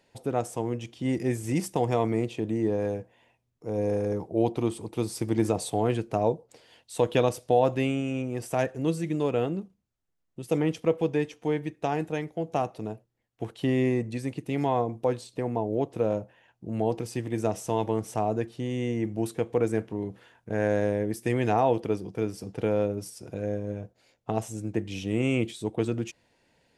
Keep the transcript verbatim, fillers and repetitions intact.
consideração de que existam realmente ali é, é, outros, outras civilizações e tal, só que elas podem estar nos ignorando justamente para poder, tipo, evitar entrar em contato, né? Porque dizem que tem uma, pode ter uma outra, uma outra civilização avançada que busca, por exemplo, é, exterminar outras, outras, outras é, raças inteligentes ou coisa do tipo.